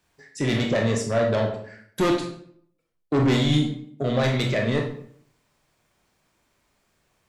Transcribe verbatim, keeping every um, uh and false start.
C'est les mécanismes, right? Donc, tout obéit au même mécanisme.